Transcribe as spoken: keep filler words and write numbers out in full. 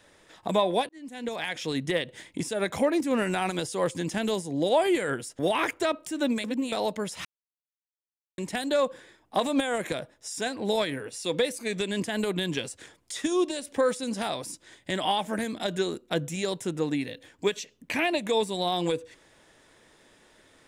about what Nintendo actually did. He said, according to an anonymous source, Nintendo's lawyers walked up to the developers' house. Nintendo of America sent lawyers, so basically the Nintendo ninjas, to this person's house and offered him a, de a deal to delete it, which kind of goes along with